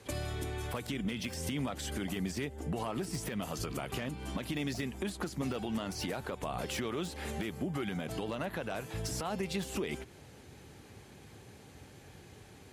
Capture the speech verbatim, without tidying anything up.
Fakir Magic Steamwax süpürgemizi buharlı sisteme hazırlarken makinemizin üst kısmında bulunan siyah kapağı açıyoruz ve bu bölüme dolana kadar sadece su ekliyoruz.